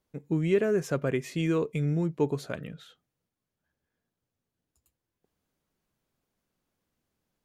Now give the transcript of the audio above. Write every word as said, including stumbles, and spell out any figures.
hubiera desaparecido en muy pocos años.